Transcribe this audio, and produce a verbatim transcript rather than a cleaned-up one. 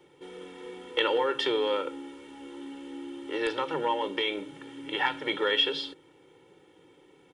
In order to, uh, there's nothing wrong with being, you have to be gracious.